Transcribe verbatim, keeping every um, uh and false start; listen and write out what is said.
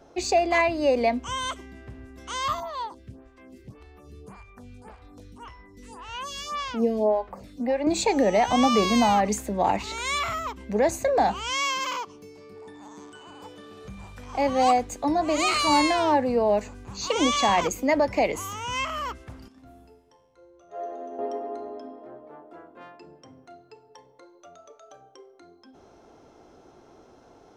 Bir şeyler yiyelim. Yok. Görünüşe göre Annabelle'in ağrısı var. Burası mı? Evet, Annabelle'in karnı ağrıyor. Şimdi çaresine bakarız.